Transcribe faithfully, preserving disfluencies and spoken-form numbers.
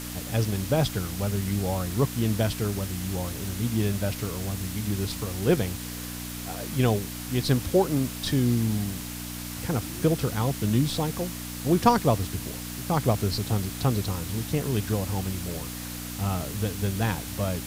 As an investor, whether you are a rookie investor, whether you are an intermediate investor, or whether you do this for a living, uh, you know, it's important to kind of filter out the news cycle. And we've talked about this before. We've talked about this a tons of, tons of times. We can't really drill it home anymore uh, th- than that. But